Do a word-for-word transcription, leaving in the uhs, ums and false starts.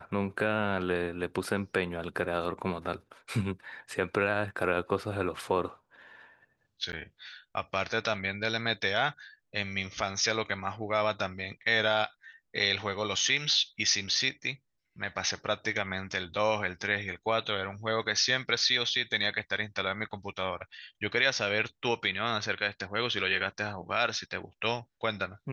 Nunca le, le puse empeño al creador como tal. Siempre era descargar cosas de los foros. Sí. Aparte también del M T A, en mi infancia lo que más jugaba también era el juego Los Sims y SimCity. Me pasé prácticamente el dos, el tres y el cuatro. Era un juego que siempre sí o sí tenía que estar instalado en mi computadora. Yo quería saber tu opinión acerca de este juego, si lo llegaste a jugar, si te gustó. Cuéntame.